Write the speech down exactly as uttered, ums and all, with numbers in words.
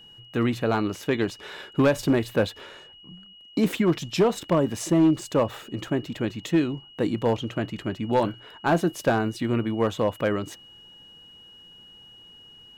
the retail analyst figures, who estimate that if you were to just buy the same stuff in twenty twenty-two that you bought in twenty twenty-one, as it stands, you're going to be worse off by around